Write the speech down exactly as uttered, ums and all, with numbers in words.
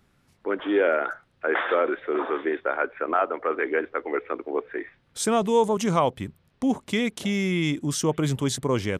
Bom dia a senhoras e senhores ouvintes da Rádio Senado, é um prazer grande estar conversando com vocês. Senador Waldir Raupp, por que que o senhor apresentou esse projeto?